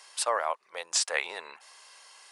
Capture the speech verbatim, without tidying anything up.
Sorry out, men stay in.